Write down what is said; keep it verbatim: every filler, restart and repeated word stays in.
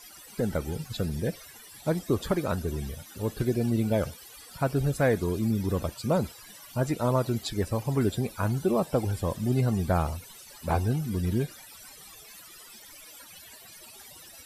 된다고 하셨는데 아직도 처리가 안 되고 있네요. 어떻게 된 일인가요? 카드 회사에도 이미 물어봤지만 아직 아마존 측에서 환불 요청이 안 들어왔다고 해서 문의합니다. 라는 문의를